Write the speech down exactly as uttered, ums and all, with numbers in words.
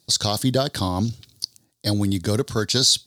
coffee dot com. And when you go to purchase,